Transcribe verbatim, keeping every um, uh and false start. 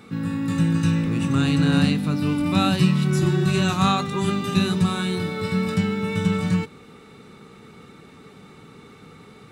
Durch meine Eifersucht war ich zu ihr hart und gemein.